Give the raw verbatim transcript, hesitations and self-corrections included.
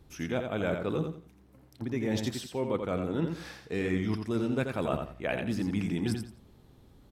suyla alakalı. Bir de Gençlik Spor Bakanlığı'nın e, yurtlarında kalan, yani bizim bildiğimiz